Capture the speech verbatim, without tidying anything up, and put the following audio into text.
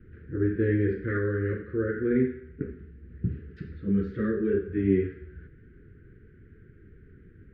Everything is powering up correctly. So I'm going to start with the